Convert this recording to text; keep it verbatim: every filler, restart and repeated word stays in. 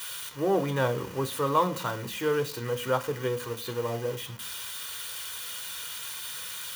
War, we know, was for a long time the surest and most rapid vehicle of civilization.